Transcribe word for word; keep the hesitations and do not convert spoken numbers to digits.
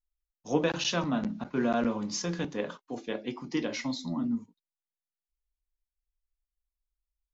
Robert Sherman appela alors une secrétaire pour faire écouter la chanson à nouveau.